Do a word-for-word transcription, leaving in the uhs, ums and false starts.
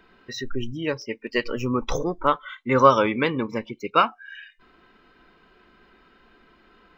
ce que je dis, hein, c'est peut-être, je me trompe, hein, l'erreur est humaine, ne vous inquiétez pas.